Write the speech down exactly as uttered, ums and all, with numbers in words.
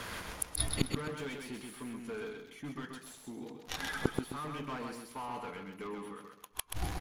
He graduated from the Hubert School, which was founded by his father in Dover.